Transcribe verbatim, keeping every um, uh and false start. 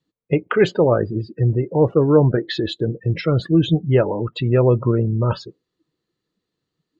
It crystallizes in the orthorhombic system in translucent yellow to yellow-green masses.